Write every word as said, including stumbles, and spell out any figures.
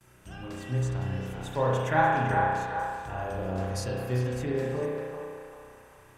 It's mixed on. As far as tracking tracks, I have, uh, like I said, fifty-two they play.